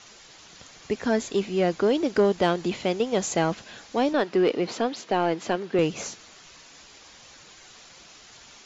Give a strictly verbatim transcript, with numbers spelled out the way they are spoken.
Because if you are going to go down defending yourself, why not do it with some style and some grace?